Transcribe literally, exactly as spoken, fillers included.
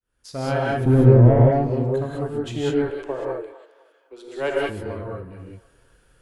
Sighed for the wall, no comfort she had heard was dreadfully hard.